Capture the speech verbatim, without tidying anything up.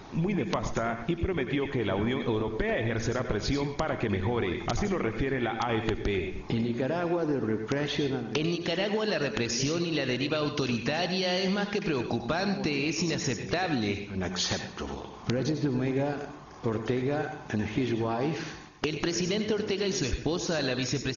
muy nefasta y prometió que la Unión Europea ejercerá presión para que mejore. Así lo refiere la A F P. En Nicaragua, de represión... en Nicaragua la represión y la deriva autoritaria es más que preocupante, es inaceptable. Ortega and his wife... El presidente Ortega y su esposa, la vicepresidenta